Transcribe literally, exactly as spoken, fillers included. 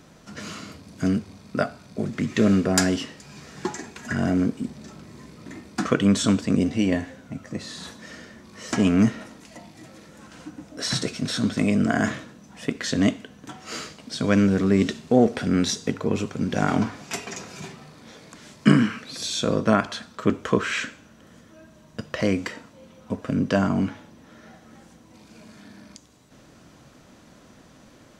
and that would be done by um, putting something in here, like this thing, sticking something in there, fixing it, so when the lid opens it goes up and down, so that could push a peg up and down.